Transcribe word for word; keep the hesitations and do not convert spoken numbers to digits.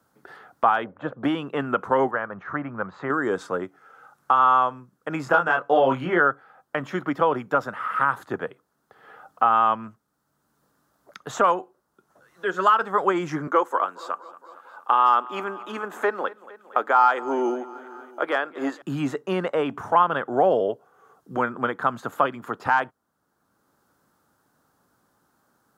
by just being in the program and treating them seriously. Um, and he's done that all year. And truth be told, he doesn't have to be. Um, so there's a lot of different ways you can go for unsung. Um, even even Finley, a guy who, again, is he's in a prominent role when when it comes to fighting for tag